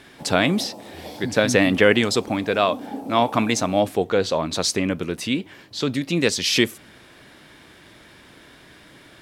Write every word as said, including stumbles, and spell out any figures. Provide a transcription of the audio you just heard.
Times. Good times. And Geraldine also pointed out, now companies are more focused on sustainability. So do you think there's a shift